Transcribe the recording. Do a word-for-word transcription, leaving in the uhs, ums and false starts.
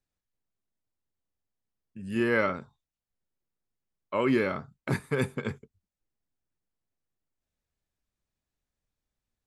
Yeah. Oh yeah.